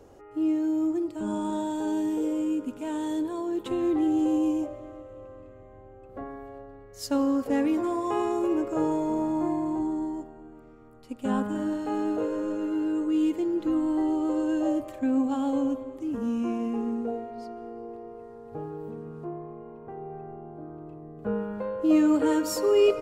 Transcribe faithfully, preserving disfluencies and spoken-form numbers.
You and I began our journey so very long ago. Together we've endured throughout the years. You have sweet